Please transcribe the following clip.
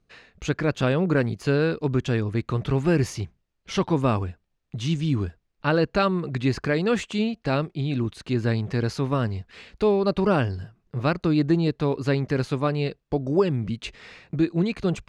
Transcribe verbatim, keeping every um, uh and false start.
przekraczają granice obyczajowej kontrowersji. Szokowały, dziwiły. Ale tam, gdzie skrajności, tam i ludzkie zainteresowanie. To naturalne. Warto jedynie to zainteresowanie pogłębić, by uniknąć